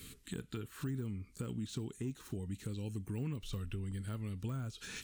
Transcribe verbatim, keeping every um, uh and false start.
get the freedom that we so ache for because all the grown-ups are doing and having a blast.